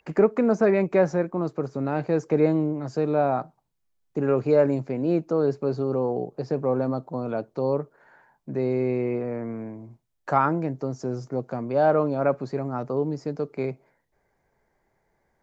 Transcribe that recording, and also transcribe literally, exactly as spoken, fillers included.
que creo que no sabían qué hacer con los personajes, querían hacer la trilogía del infinito, después hubo ese problema con el actor de um, Kang, entonces lo cambiaron y ahora pusieron a Doom y siento que